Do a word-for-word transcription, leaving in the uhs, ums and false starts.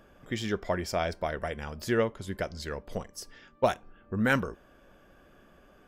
increases your party size by, right now it's zero because we've got zero points. But remember,